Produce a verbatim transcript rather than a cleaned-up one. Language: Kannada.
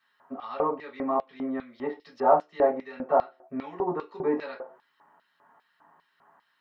ಆರೋಗ್ಯ ವಿಮಾ ಪ್ರೀಮಿಯಂ ಎಷ್ಟು ಜಾಸ್ತಿ ಆಗಿದೆ ಅಂತ ನೋಡುವುದಕ್ಕೂ ಬೇಜಾರಾಗ್ತದೆ.